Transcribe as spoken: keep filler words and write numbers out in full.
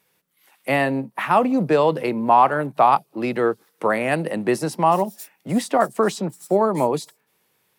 And how do you build a modern thought leader brand and business model? You start first and foremost